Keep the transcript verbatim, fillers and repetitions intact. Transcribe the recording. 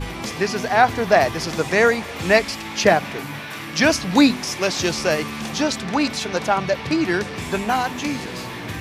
This is after that. This is the very next chapter. Just weeks, let's just say, just weeks from the time that Peter denied Jesus.